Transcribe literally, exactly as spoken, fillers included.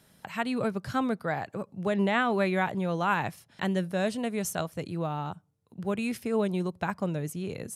How do you overcome regret? When now where you're at in your life and the version of yourself that you are, what do you feel when you look back on those years?